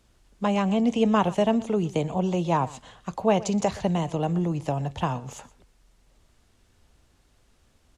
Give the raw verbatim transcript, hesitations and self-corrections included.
Mae angen iddi ymarfer am flwyddyn o leiaf ac wedyn dechrau meddwl am lwyddo yn y prawf.